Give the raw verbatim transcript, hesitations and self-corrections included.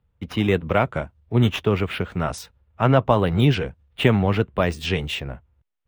пяти лет брака, уничтоживших нас, она пала ниже, чем может пасть женщина.